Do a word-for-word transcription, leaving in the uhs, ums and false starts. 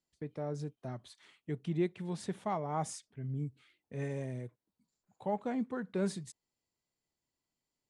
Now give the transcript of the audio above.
respeitar as etapas. Eu queria que você falasse para mim, é, qual que é a importância de